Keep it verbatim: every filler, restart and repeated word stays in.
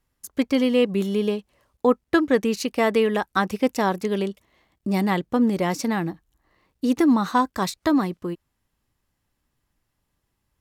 ഹോസ്പിറ്റലിലെ ബില്ലിലെ ഒട്ടും പ്രതീക്ഷിക്കാതെയുള്ള അധിക ചാർജുകളിൽ ഞാൻ അൽപ്പം നിരാശനാണ്. ഇത് മഹാകഷ്ടമായിപ്പോയി.